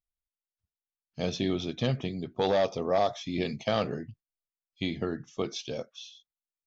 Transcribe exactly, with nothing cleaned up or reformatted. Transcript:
As he was attempting to pull out the rocks he encountered, he heard footsteps.